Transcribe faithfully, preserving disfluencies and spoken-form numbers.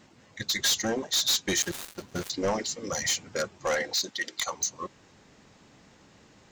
It's extremely suspicious that there's no information about brains that didn't come from